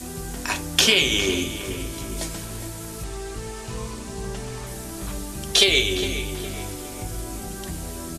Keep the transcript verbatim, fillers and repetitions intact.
K. K.